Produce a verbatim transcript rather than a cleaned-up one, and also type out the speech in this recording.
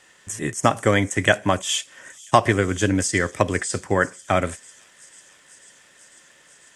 It's not going to get much popular legitimacy or public support out of